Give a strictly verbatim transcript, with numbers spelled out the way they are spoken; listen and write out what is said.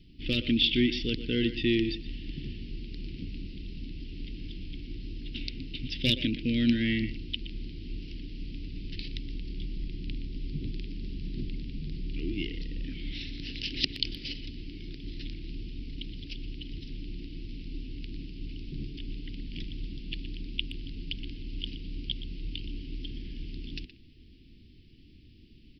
Fucking Street Slick thirty-twos. It's fucking pouring rain. Oh yeah.